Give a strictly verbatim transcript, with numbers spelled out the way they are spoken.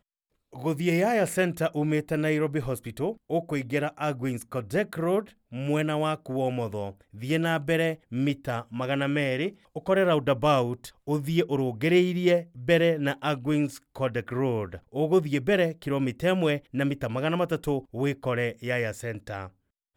Gũthiĩ Yaya Center umĩte Nairobi Hospital, ũkũingĩra Agwins Kodek Road mwena waku wa ũmotho, thiĩ na mbere mita magana merĩ, ũkore roundabout, ũthiĩ ũrũngĩrĩirie mbere na Agwins Kodek Road. Ũgũthiĩ mbere kilomita ĩmwe na mita magana matatũ wĩkore Yaya Center.